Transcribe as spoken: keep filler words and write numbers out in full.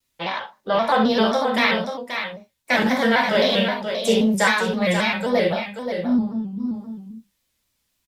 แล้วแล้วตอนนี้เราต้องการต้องการการพัฒนาตัวเองจริงจังเลยนะก็เลยแบบก็เลยแบบ